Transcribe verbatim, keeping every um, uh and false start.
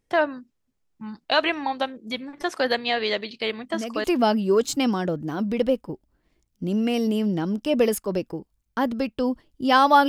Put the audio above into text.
ತ- ಮ್, eu abri mão da- de muitas coisas da minha vida, abdiquei de muitas coisas. Negative ಆಗ್ ಯೋಚ್ನೆ ಮಾಡೋದ್ನ ಬಿಡ್ಬೇಕು. ನಿಮ್ಮೇಲ್ ನೀವ್ ನಂಬ್ಕೆ ಬೆಳೆಸ್ಕೋಬೇಕು. ಅದ್ಬಿಟ್ಟು ಯಾವಾಗ್ಲೂ